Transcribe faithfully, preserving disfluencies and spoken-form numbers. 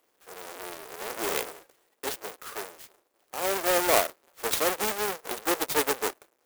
Yeah, it's been crazy. I ain't gonna lie. For some people, it's good to take a break.